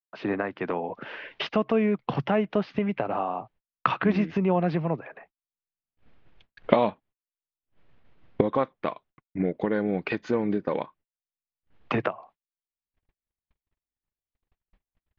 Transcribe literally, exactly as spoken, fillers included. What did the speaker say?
しれないけど、人という個体として見たら、確実に同じものだよね。あ、わかった。もうこれもう結論出たわ。出た。